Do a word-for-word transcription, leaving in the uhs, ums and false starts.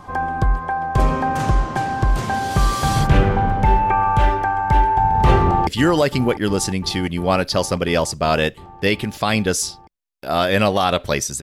If you're liking what you're listening to and you want to tell somebody else about it, they can find us uh, in a lot of places.